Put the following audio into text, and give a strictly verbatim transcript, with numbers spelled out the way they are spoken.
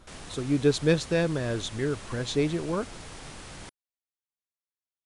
So you dismiss them as mere press agent work?